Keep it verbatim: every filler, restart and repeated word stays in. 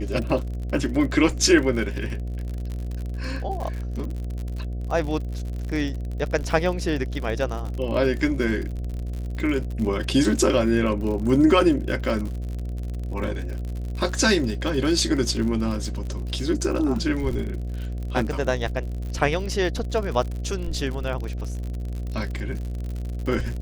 그잖아. 아니 뭔 그런 질문을 해. 어? 아니 뭐 그 약간 장영실 느낌 알잖아. 어 아니 근데 그래 뭐야 기술자가 아니라 뭐 문관임 약간 뭐라 해야 되냐 학자입니까? 이런 식으로 질문하지 보통 기술자라는 아. 질문을 아 한다. 근데 난 약간 장영실 초점에 맞춘 질문을 하고 싶었어. 아 그래? 왜?